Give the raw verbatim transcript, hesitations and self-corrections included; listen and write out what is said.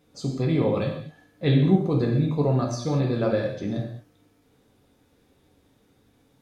superiore è il gruppo dell'Incoronazione della Vergine.